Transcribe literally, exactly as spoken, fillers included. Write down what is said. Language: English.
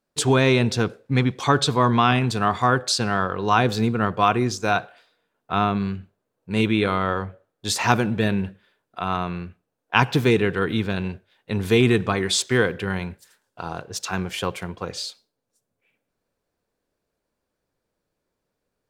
its way into maybe parts of our minds and our hearts and our lives and even our bodies that um, maybe are just haven't been um, activated or even invaded by your Spirit during uh, this time of shelter in place.